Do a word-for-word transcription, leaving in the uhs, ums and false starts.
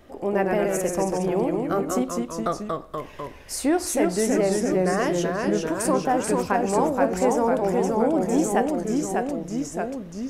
On appelle cet embryon un type un. Sur cette deuxième image, le pourcentage de fragments représente environ dix à trente.